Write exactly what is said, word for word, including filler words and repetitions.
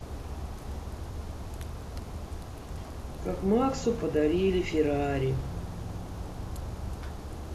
Как Максу подарили Феррари.